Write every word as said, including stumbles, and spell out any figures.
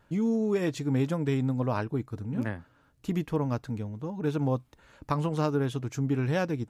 이후에 지금 예정돼 있는 걸로 알고 있거든요. 네. 티비 토론 같은 경우도. 그래서 뭐 방송사들에서도 준비를 해야 되기